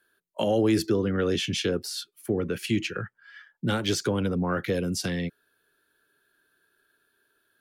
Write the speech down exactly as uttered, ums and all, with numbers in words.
always building relationships for the future, not just going to the market and saying,